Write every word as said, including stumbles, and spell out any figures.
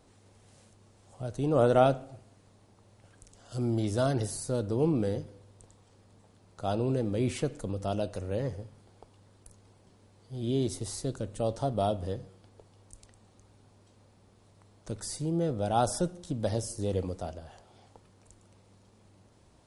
ख़वातीन व हज़रात, हम मीज़ान हिस्सा दोम में कानून मईशत का मुताला कर रहे हैं। ये इस हिस्से का चौथा बाब है। तक़सीम वरासत की बहस ज़ेर मुताला है।